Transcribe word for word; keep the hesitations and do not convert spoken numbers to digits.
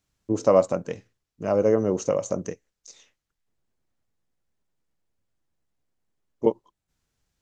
Me gusta bastante. La verdad que me gusta bastante.